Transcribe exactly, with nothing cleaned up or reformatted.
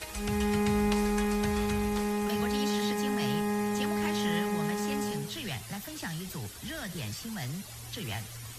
美国第一时事经纬节目开始，我们先请志远来分享一组热点新闻。志远。